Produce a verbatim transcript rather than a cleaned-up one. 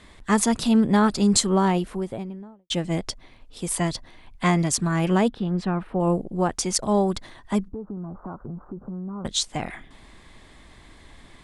As I came not into life with any knowledge of it, he said, and as my likings are for what is old, I busy myself in seeking knowledge there.